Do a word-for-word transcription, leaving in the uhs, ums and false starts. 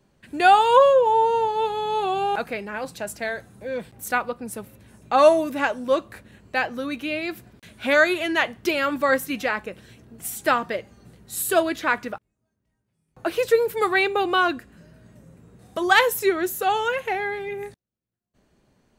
No! Okay, Niall's chest hair. Ugh, stop looking so... Oh, that look that Louis gave. Harry in that damn varsity jacket. Stop it. So attractive. Oh, he's drinking from a rainbow mug. Bless your soul, Harry.